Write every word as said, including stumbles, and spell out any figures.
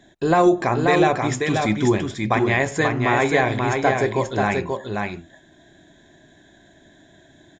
Lau kandela piztu zituen, baina ez zen mahaia argiztatzeko lain.